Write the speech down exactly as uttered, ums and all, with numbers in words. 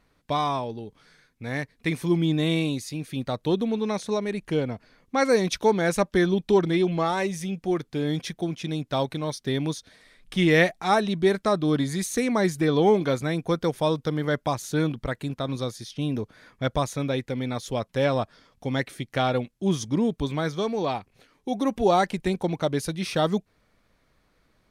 Paulo, né? Tem Fluminense, enfim, tá todo mundo na Sul-Americana. Mas a gente começa pelo torneio mais importante continental que nós temos, que é a Libertadores. E sem mais delongas, né? Enquanto eu falo, também vai passando, para quem tá nos assistindo, vai passando aí também na sua tela como é que ficaram os grupos, mas vamos lá. O grupo A, que tem como cabeça de chave o